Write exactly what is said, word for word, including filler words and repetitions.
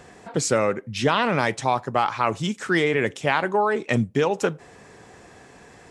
Episode, John and I talk about how he created a category and built a